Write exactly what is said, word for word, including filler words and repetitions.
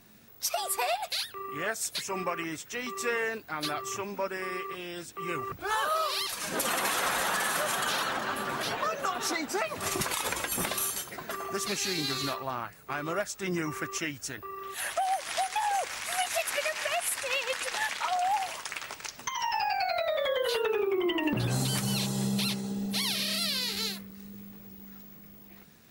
Cheating? Yes, somebody is cheating, and that somebody is you. I'm not cheating. This machine does not lie. I'm arresting you for cheating. Oh, oh no! Richard's been arrested!